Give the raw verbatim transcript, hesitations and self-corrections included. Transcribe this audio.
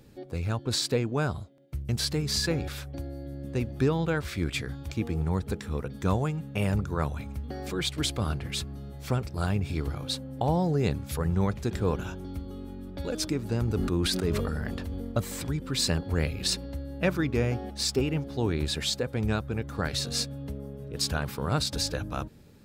They help us stay well and stay safe. They build our future, keeping North Dakota going and growing. First responders, frontline heroes, all in for North Dakota. Let's give them the boost they've earned, a three percent raise. Every day, state employees are stepping up in a crisis. It's time for us to step up